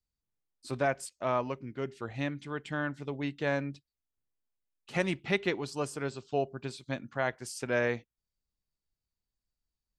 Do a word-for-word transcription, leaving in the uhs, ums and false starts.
So that's uh, looking good for him to return for the weekend. Kenny Pickett was listed as a full participant in practice today.